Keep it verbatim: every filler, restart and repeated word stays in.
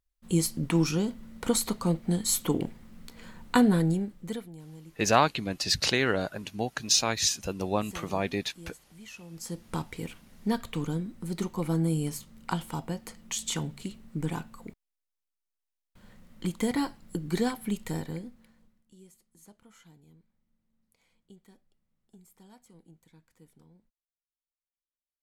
jest duży, prostokątny stół, a na nim drewniany litrek. His argument is clearer and more concise than the one provided. Jest wiszący papier, na którym wydrukowany jest alfabet czcionki braku. Litera gra w litery i jest zaproszeniem, insta- instalacją interaktywną